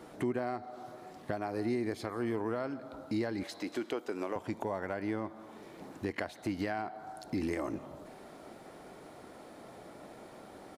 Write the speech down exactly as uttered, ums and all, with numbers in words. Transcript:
Agricultura, Ganadería y Desarrollo Rural y al Instituto Tecnológico Agrario de Castilla y León.